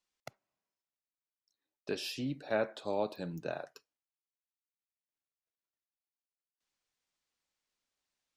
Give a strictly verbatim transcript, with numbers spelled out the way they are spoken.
The sheep had taught him that.